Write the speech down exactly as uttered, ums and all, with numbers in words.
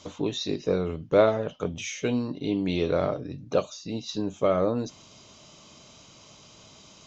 Afus i terbaɛ iqeddcen imir-a d ddeqs n yisenfaren.